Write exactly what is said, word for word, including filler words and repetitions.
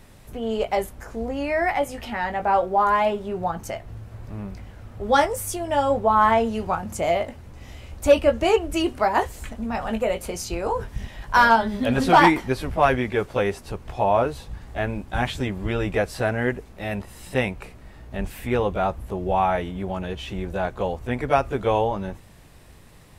Be as clear as you can about why you want it. Mm. Once you know why you want it, take a big deep breath. You might want to get a tissue. Um, and this would be this would probably be a good place to pause and actually really get centered and think and feel about the why you want to achieve that goal. Think about the goal and then